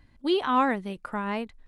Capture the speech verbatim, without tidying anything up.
"We are," they cried.